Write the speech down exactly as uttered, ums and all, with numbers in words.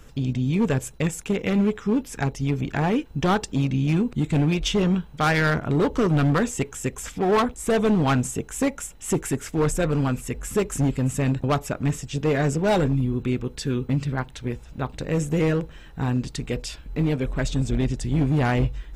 e d u. That's S K N recruits at U V I dot E D U. You can reach him via a local number six six four, seven one six six, six six four, seven one six six, and you can send a WhatsApp message there as well, and you will be able to interact with Doctor Esdale and to get any of your questions related to U V I